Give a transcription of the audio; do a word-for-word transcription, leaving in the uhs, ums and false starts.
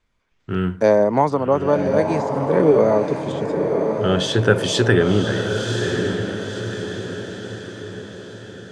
امم. آه معظم الوقت بقى اللي باجي اسكندريه بيبقى على طول في الشتاء. الشتاء، في الشتاء جميلة يعني.